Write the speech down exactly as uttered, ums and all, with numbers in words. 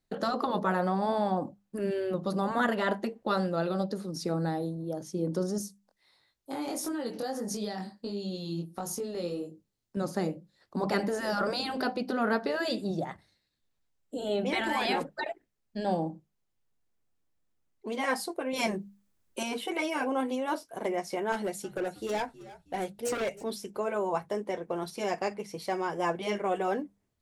todo como para no, mm, pues no amargarte cuando algo no te funciona y así. Entonces, eh, es una lectura sencilla y fácil de, no sé, como que antes de dormir un capítulo rápido y, y ya. Eh, Mira pero qué de ahí en bueno. fuera, no. Mira, súper bien. Eh, yo he leído algunos libros relacionados a la psicología. Las escribe un psicólogo bastante reconocido de acá que se llama Gabriel Rolón.